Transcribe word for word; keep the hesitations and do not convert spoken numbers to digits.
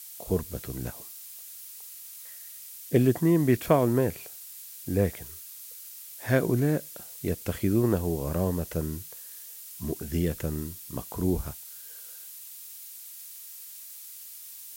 قربة لهم. الاتنين بيدفعوا المال، لكن هؤلاء يتخذونه غرامة مؤذية مكروهة،